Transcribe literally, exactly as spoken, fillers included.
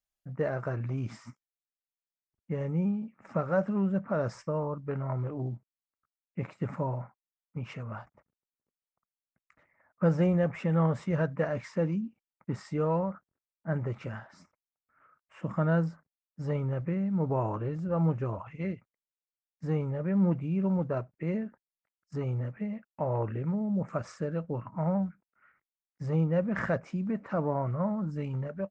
حد اقلی است. یعنی فقط روز پرستار به نام او اکتفا می شود. و زینب شناسی حد اکثری بسیار اندک است. سخن از زینب مبارز و مجاهد، زینب مدیر و مدبر، زینب عالم و مفسر قرآن، زینب خطیب توانا، زینب